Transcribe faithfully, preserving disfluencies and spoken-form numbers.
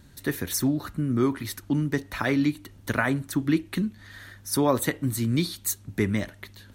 versuchten, möglichst unbeteiligt dreinzublicken, so als hätten sie nichts bemerkt.